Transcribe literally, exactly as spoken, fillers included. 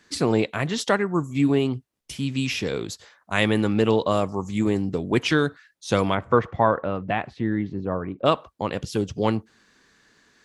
recently, I just started reviewing T V shows. I am in the middle of reviewing The Witcher. So my first part of that series is already up on episodes one